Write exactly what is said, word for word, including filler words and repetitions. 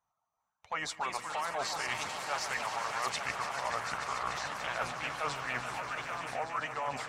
place where the final stage of testing of our loudspeaker product occurs. And because we've already gone through